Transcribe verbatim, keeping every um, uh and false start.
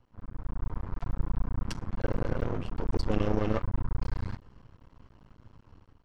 Uh, I'll just put this one on one up.